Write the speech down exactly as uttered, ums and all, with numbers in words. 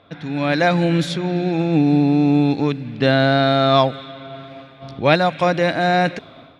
ولهم سوء الدار ولقد آتَيْنَا